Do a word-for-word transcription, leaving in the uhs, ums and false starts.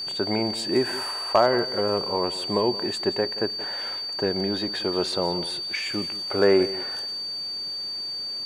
That means if fire uh, or smoke is detected, the music server sounds should play